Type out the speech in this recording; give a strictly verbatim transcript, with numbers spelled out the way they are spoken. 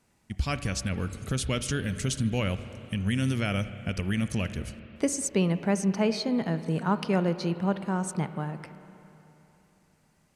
Podcast Network, Chris Webster and Tristan Boyle in Reno, Nevada at the Reno Collective. This has been a presentation of the Archaeology Podcast Network.